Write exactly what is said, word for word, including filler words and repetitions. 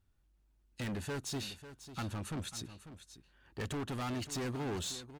Ende vierzig, Anfang fünfzig. Der Tote war nicht sehr groß,